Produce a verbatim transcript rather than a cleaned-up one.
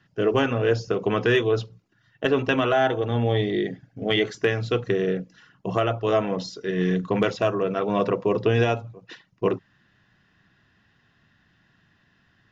Pero bueno, esto, como te digo, es, es un tema largo, ¿no? Muy, muy extenso que ojalá podamos eh, conversarlo en alguna otra oportunidad. Porque